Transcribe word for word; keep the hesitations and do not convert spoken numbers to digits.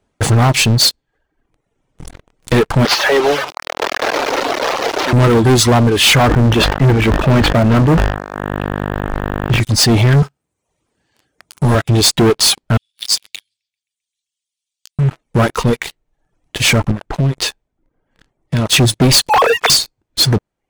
different options. Edit points table. And what it'll do is allow me to sharpen just individual points by number, as you can see here. Or I can just do it, uh, right click to sharpen the point. And I'll choose B splits. So the